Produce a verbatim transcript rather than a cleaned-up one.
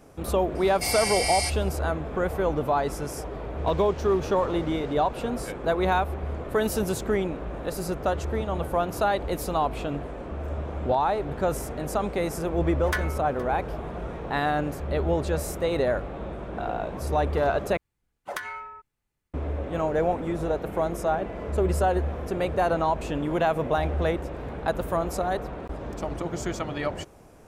So we have several options and peripheral devices. I'll go through shortly the, the options okay. that we have. For instance, the screen. This is a touch screen on the front side. It's an option. Why? Because in some cases it will be built inside a rack and it will just stay there. Uh, it's like a, a tech, you know, they won't use it at the front side. So we decided to make that an option. You would have a blank plate at the front side. Tom, talk us through some of the options.